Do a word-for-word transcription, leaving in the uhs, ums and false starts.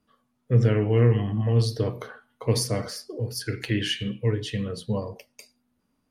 There were Mozdok Cossacks of Circassian origin as well.